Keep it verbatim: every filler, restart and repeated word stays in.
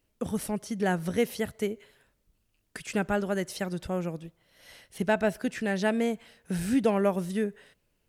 ressenti de la vraie fierté que tu n'as pas le droit d'être fier de toi aujourd'hui. C'est pas parce que tu n'as jamais vu dans leurs yeux